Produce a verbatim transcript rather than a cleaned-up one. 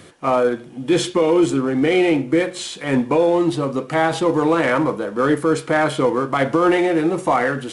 uh, dispose the remaining bits and bones of the Passover lamb, of that very first Passover, by burning it in the fire, just